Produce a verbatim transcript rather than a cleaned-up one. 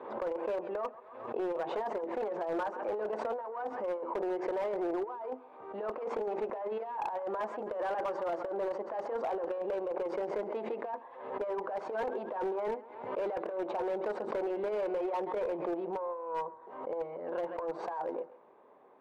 por ejemplo, y ballenas delfines además, en lo que son aguas eh, jurisdiccionales de Uruguay, lo que significaría además integrar la conservación de los cetáceos a lo que es la investigación científica, la educación y también el aprovechamiento sostenible mediante el turismo eh, responsable.